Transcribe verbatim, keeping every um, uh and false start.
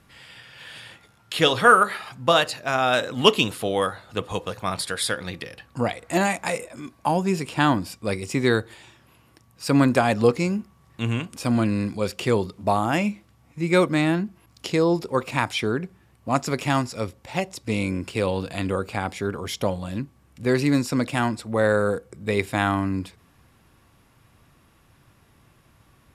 kill her, but uh, looking for the Poplik monster certainly did. Right. And I, I all these accounts, like it's either someone died looking, mm-hmm. someone was killed by the Goat Man, killed or captured. Lots of accounts of pets being killed and or captured or stolen. There's even some accounts where they found